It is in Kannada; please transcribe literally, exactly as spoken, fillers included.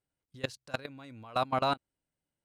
ಎಷ್ಟರೆ ಮೈ ಮಳಮಳ